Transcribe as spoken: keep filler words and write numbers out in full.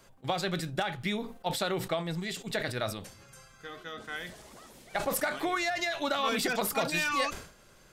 Uważaj, będzie Doug bił obszarówką, więc musisz uciekać od razu. Okej, okej, okej. Ja podskakuję, nie udało no mi się podskoczyć. Nie.